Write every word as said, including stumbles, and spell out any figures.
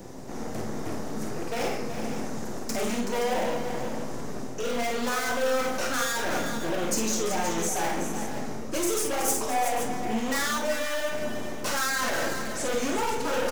Okay? And you go in a ladder pattern. I'm going to teach you that in a second. This is what's called ladder pattern. So you don't put